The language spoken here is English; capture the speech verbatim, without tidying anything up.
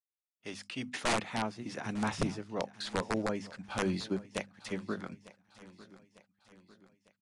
His cube-tried houses and masses of rocks were always composed with decorative rhythm.